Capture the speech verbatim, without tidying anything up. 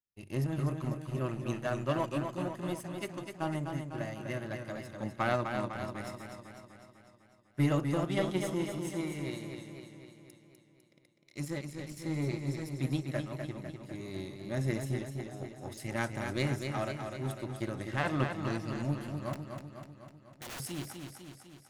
Es mejor como que ir olvidándolo y como que me saqué totalmente la idea de la cabeza comparado con otras veces. Pero todavía hay ese, ese, ese, ese, esa espinita, ¿no? Que, que me hace decir, o será tal vez, ahora justo quiero dejarlo, que no es mucho, ¿no? Sí, sí, sí, sí.